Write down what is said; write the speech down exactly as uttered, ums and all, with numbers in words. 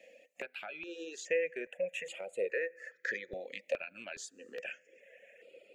그러니까 다윗의 그 통치 자세를 그리고 있다라는 말씀입니다.